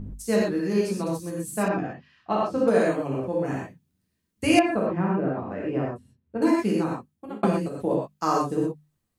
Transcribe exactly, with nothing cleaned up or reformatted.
Ser du liksom något som inte stämmer. Ja, så börjar de hålla på med det här. Det som händer är att den här kvinnan, hon har bara hittat på alltihop.